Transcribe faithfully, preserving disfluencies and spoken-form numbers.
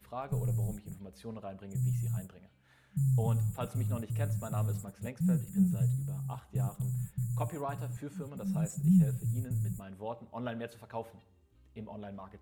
frage oder warum ich Informationen reinbringe, wie ich sie reinbringe. Und falls du mich noch nicht kennst, mein Name ist Max Lengsfeld, ich bin seit über acht Jahren Copywriter für Firmen, das heißt, ich helfe ihnen mit meinen Worten online mehr zu verkaufen im Online-Marketing.